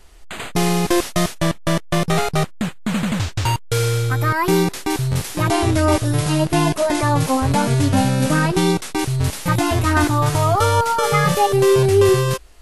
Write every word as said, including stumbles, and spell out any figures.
赤い屋根の上でゴロゴロしていない風が頬をなでる